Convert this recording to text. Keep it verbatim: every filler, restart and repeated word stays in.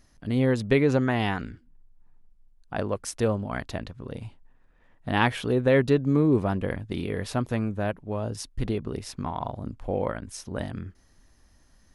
An ear as big as a man. I looked still more attentively, and actually there did move under the ear something that was pitiably small and poor and slim.